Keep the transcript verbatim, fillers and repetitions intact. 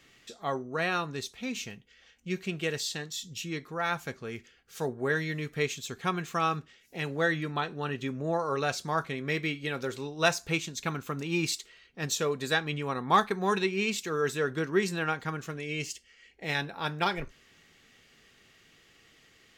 around this patient, you can get a sense geographically for where your new patients are coming from and where you might want to do more or less marketing. Maybe, you know, there's less patients coming from the East. And so does that mean you want to market more to the East, or is there a good reason they're not coming from the East? And I'm not going to